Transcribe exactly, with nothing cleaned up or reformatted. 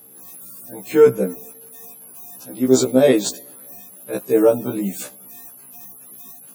and cured them. And he was amazed at their unbelief.